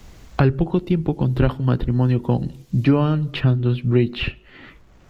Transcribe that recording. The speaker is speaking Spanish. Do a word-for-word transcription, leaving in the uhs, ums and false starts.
Al poco tiempo contrajo matrimonio con Joan Chandos Bridge,